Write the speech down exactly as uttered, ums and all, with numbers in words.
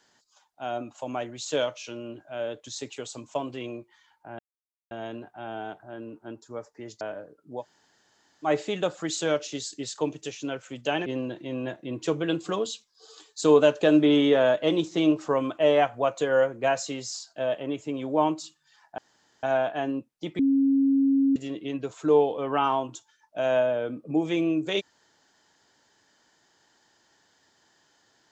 um, for my research and uh, to secure some funding and uh, and, and to have PhD uh, work. My field of research is, is computational fluid dynamics in, in, in turbulent flows. So that can be uh, anything from air, water, gases, uh, anything you want. Uh, and typically in, in the flow around um, moving vehicles.